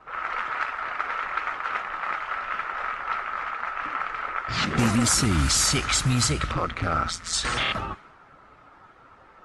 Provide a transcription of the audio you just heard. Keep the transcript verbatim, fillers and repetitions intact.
B B C Six Music Podcasts.